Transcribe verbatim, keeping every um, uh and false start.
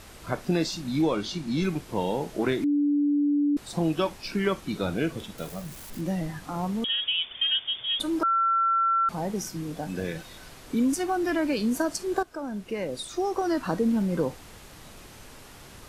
같은 해 십이월 십이일부터 올해 성적 출력 기간을 거쳤다고 합니다. 네, 아무 좀 더 봐야겠습니다. 네. 임직원들에게 인사 청탁과 함께 수억 원을 받은 혐의로